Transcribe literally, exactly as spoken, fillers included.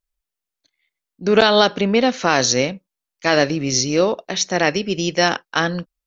Durant la primera fase, cada divisió estarà dividida en